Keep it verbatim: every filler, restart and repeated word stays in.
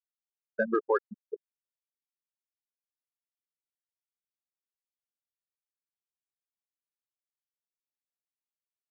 December fourteenth.